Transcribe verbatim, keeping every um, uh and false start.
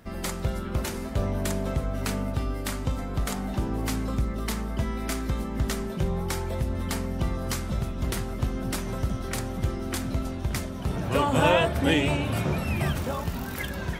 Don't hurt me.